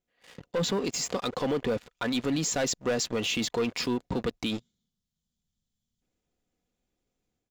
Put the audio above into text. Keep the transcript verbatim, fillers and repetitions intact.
Also, it is not uncommon to have unevenly sized breasts when she is going through puberty.